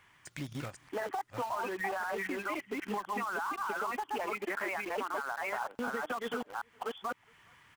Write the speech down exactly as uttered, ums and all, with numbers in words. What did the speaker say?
La façon dont je lui a élevé cette émotion-là, c'est comme ça qu'il y a eu des réactions dans la salle.